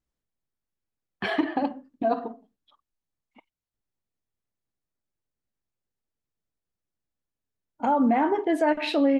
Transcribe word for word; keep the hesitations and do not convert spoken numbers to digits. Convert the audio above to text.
No. Uh, Mammoth is actually